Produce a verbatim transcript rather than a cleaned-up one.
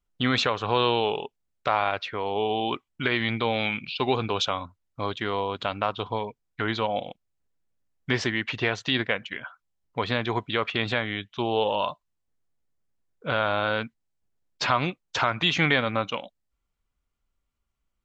因为小时候打球类运动受过很多伤，然后就长大之后有一种类似于 P T S D 的感觉。我现在就会比较偏向于做呃场场地训练的那种，